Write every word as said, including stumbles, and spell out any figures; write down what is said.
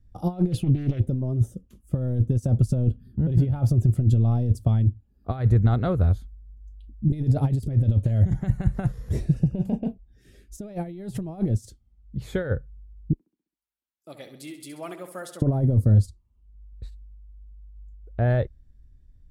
August would be like the month for this episode, mm-hmm. but if you have something from July, it's fine. Oh, I did not know that. Neither did I. Just made that up there. So, wait, are yours from August? Sure. Okay. Do you do you want to go first, or will I go first? Uh.